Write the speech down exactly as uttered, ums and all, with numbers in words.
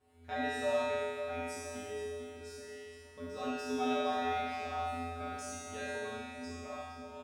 Keine Sorge, mein Ziel gibt es nicht, und solltest du meine Wahl nicht haben, kann ich sie dir verbunden sogar.